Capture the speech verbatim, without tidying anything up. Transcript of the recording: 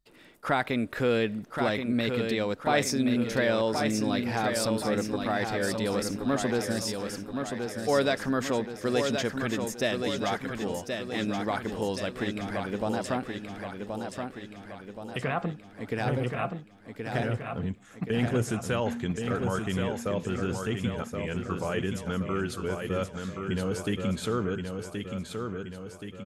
Kraken could Kraken like make could, a deal with Kraken Bison Trails and like have some sort of proprietary deal with some commercial business, or that commercial relationship could instead be Rocket Pool, and Rocket Pool is like pretty competitive on that front. It could happen. It could happen. It could happen. It could happen. I mean, Bankless itself can start marketing itself as a staking company and provide its members with, you know, a staking service, you know, a staking service, you know, a staking.